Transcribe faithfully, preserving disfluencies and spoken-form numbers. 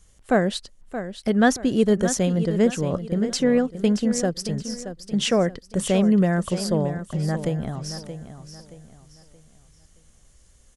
First, First, it must be either the same individual, immaterial, thinking substance, in short, the same numerical soul, and nothing else.